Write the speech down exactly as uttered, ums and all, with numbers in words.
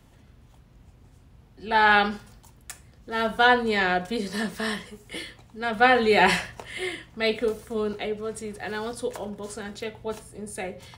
La Lavanya, Navalia microphone. I bought it and I want to unbox and check what's inside.